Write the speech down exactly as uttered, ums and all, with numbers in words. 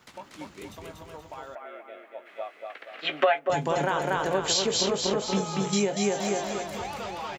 Ебать, баран, это вообще просто пиздец.